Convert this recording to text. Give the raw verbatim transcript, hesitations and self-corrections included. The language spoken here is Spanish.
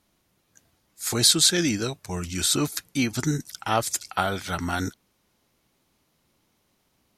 Fue sucedido por Yusuf ibn Abd al-Rahman.